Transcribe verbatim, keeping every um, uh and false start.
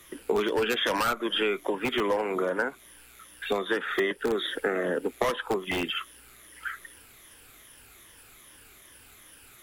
hoje, hoje é chamado de Covid longa, né? São os efeitos é, do pós-Covid.